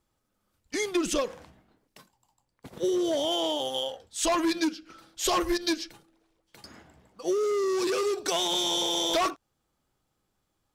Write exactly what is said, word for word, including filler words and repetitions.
İndir Sarp. Oha! Sarp indir. Sarp indir. Oo, yarım kal. Tak.